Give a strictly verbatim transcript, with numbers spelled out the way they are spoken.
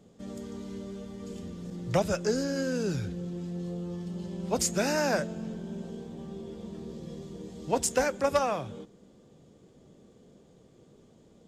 Brother, uh, what's that? What's that, brother?